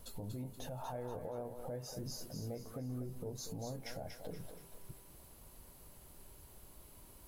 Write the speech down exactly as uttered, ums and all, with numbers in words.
will lead to higher oil prices and make renewables more attractive.